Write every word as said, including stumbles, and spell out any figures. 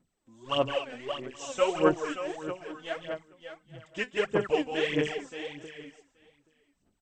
Love it. It's so worth it. Get, get the both days.